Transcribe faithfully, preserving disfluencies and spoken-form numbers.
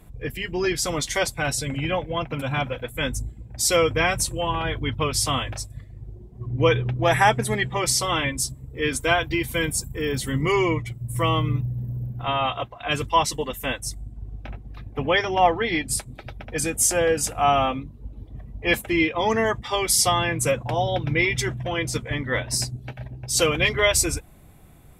if you believe someone's trespassing, you don't want them to have that defense. So that's why we post signs. What, what happens when you post signs is that defense is removed from uh, as a possible defense. The way the law reads is it says um, if the owner posts signs at all major points of ingress. So an ingress is